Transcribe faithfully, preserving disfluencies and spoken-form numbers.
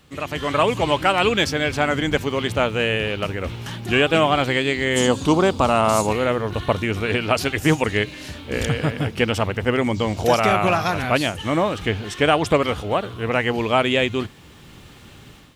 Rafa y con Raúl, como cada lunes en el Sanedrín de futbolistas del Larguero. Yo ya tengo ganas de que llegue octubre para volver a ver los dos partidos de la selección, porque eh, que nos apetece ver un montón jugar a, a España. No, no, es que, es que da gusto verles jugar. Es verdad que Bulgaria y Turquía